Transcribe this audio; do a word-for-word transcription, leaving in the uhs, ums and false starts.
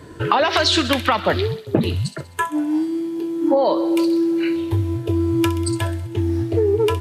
All of us should do properly. Four.